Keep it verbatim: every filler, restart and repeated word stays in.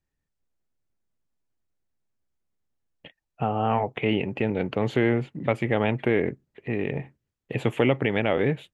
Ah, ok, entiendo. Entonces, básicamente, eh, eso fue la primera vez.